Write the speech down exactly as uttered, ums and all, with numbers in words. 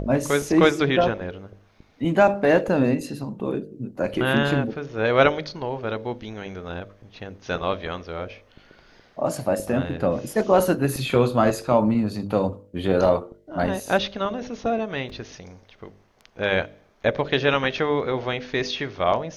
Mas Coisas, vocês coisas do Rio de ainda, Janeiro, né? ainda a pé também, vocês são doidos. Tá aqui vinte É, minutos. pois é, eu era muito novo, era bobinho ainda na época. Tinha dezenove anos, eu acho. Nossa, faz tempo então. E você Mas. gosta desses shows mais calminhos, então, no geral? Ah, é, Mais. acho que não necessariamente, assim. Tipo, é, é porque geralmente eu, eu vou em festival em